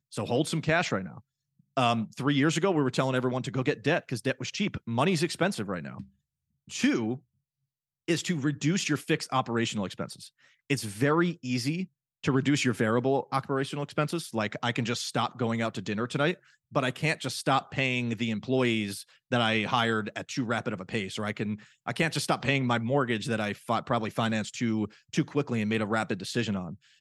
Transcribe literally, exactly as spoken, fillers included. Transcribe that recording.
So hold some cash right now. Um, three years ago, we were telling everyone to go get debt because debt was cheap. Money's expensive right now. Two is to reduce your fixed operational expenses. It's very easy to reduce your variable operational expenses. Like I can just stop going out to dinner tonight, but I can't just stop paying the employees that I hired at too rapid of a pace, or I can, I can't just stop paying my mortgage that I fi- probably financed too, too quickly and made a rapid decision on.